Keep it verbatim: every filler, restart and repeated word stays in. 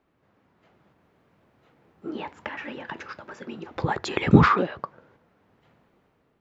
Нет, скажи, я хочу, чтобы за меня платили, мужик.